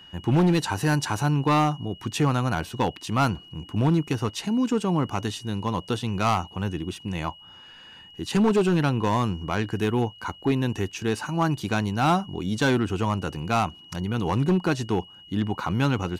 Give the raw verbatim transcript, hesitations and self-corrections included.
부모님의 자세한 자산과 뭐 부채 현황은 알 수가 없지만 부모님께서 채무 조정을 받으시는 건 어떠신가 권해드리고 싶네요. 채무 조정이란 건 말 그대로 갖고 있는 대출의 상환 기간이나 뭐 이자율을 조정한다든가 아니면 원금까지도 일부 감면을 받을